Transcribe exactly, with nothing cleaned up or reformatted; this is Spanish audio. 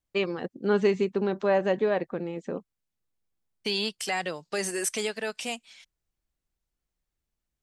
temas. No sé si tú me puedas ayudar con eso. Sí, claro, pues es que yo creo que